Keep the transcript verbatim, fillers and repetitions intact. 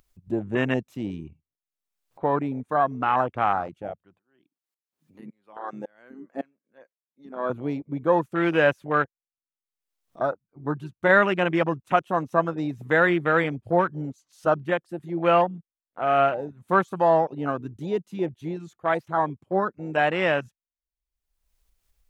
divinity. Quoting from Malachi chapter three. Continues on there. And, and you know, as we, we go through this, we're uh, we're just barely going to be able to touch on some of these very, very important subjects, if you will. Uh, first of all, you know, the deity of Jesus Christ, how important that is.